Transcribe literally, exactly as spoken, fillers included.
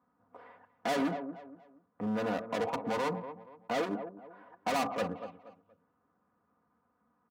او ان انا اروح اتمرن او العب بادل.